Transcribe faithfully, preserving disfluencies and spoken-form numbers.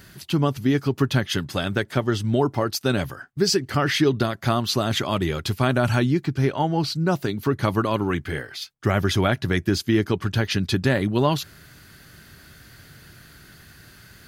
two-month vehicle protection plan that covers more parts than ever. Visit carshield.com slash audio to find out how you could pay almost nothing for covered auto repairs. Drivers who activate this vehicle protection today will also...